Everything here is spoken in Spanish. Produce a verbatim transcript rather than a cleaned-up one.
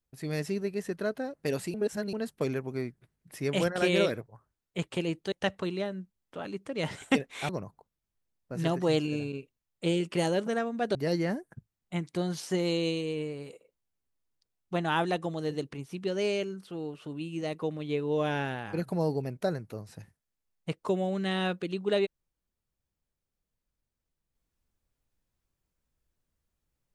Si me decís de qué se trata, pero sin empezar ningún spoiler, porque si es Es buena la quiero que, ver, po. es que la historia está spoileada en toda la historia. Mira, ah, la conozco, para No, serte pues sincera. el, el creador de la bomba atómica. Ya, ya, Entonces, bueno, habla como desde el principio de él, su, su vida, cómo llegó pero es a... como documental entonces. Es como una película